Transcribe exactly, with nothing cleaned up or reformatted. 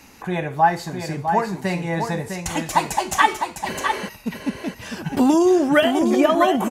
creative license. Creative the important license. thing the is important that it's tight, tight, tight, tight, tight, tight, tight. Blue, red, Blue, yellow, red.